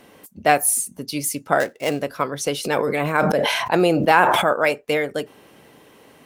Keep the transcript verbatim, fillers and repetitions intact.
that's the juicy part in the conversation that we're going to have. But I mean, that part right there, like